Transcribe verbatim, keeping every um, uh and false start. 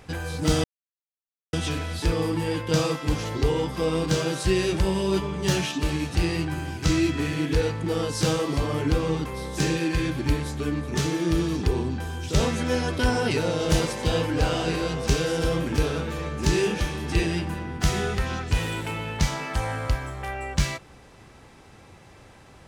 Значит, все не так уж плохо на сегодняшний день. И билет на самолет серебристым крылом, что взлетая оставляет земля лишь тень.